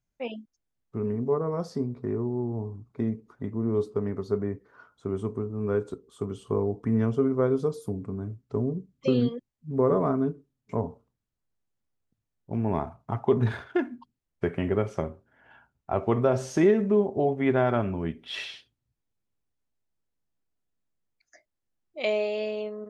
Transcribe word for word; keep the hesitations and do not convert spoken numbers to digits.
Bem, Por mim, bora lá sim, que eu fiquei, fiquei curioso também para saber sobre a sua oportunidade, sobre sua opinião sobre vários assuntos, né? Então, por mim, sim. bora lá, né? Ó, vamos lá. Acordar. Isso aqui é engraçado. Acordar cedo ou virar à noite?